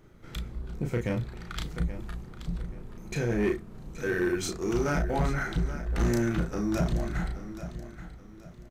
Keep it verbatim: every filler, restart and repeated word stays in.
If I can. If I can. Okay, there's that one and that one.